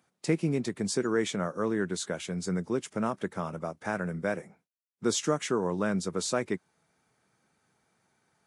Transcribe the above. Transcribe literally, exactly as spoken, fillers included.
taking into consideration our earlier discussions in the Glitch Panopticon about pattern embedding. The structure or lens of a psychic